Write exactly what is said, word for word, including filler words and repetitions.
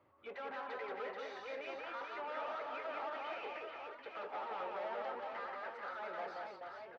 You don't have to be rich, skinny, popular, or even tasty to perform a random act of kindness.